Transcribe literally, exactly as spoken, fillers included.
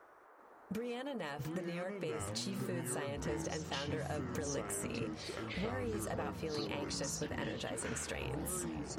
Brianna Neff, the New York-based chief food scientist and founder of Brelixi, worries about feeling anxious with energizing strains.